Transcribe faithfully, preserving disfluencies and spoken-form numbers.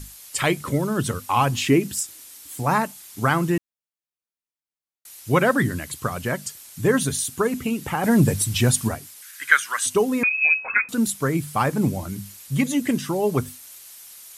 Tight corners or odd shapes? Flat, rounded? Whatever your next project, there's a spray paint pattern that's just right. Because Rust-Oleum Custom Spray five in one gives you control with